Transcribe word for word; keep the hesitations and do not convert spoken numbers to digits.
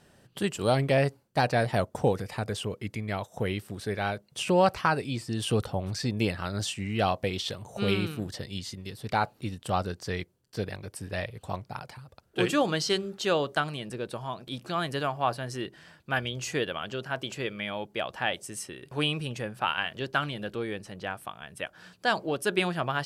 最主要应该大家还有 quote 他的说一定要恢复，所以大家说他的意思是说同性恋好像需要被神恢复成异性恋、嗯、所以大家一直抓着这这两个字在框打他吧。我觉得我们先就当年这个状况，以当年这段话算是蛮明确的嘛，就他的确也没有表态支持婚姻平权法案，就当年的多元成家法案这样。但我这边我想帮他